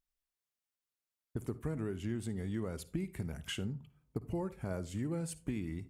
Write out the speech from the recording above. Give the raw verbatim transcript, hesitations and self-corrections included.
If the printer is using a U S B connection, the port has U S B